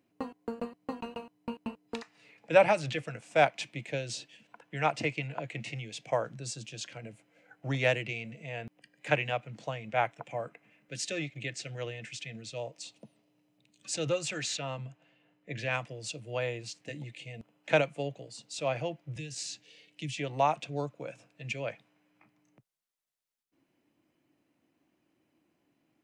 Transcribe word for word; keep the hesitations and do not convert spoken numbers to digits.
But that has a different effect because you're not taking a continuous part. This is just kind of re-editing and cutting up and playing back the part. But still you can get some really interesting results. So those are some examples of ways that you can cut up vocals. So I hope this gives you a lot to work with. Enjoy.